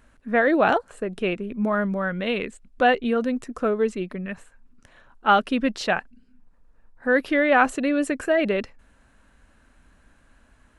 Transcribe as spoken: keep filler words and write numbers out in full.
"Very well," said Katy, more and more amazed, but yielding to Clover's eagerness. "I'll keep it shut." Her curiosity was excited.